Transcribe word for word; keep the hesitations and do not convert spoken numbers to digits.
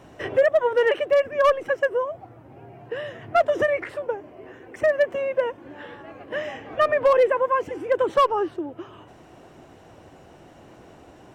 Δεν είπαμε που δεν έχετε έρθει όλοι σας εδώ. Να τους ρίξουμε. Ξέρετε τι είναι. Να μην μπορείς να αποφασίσεις για το σώμα σου.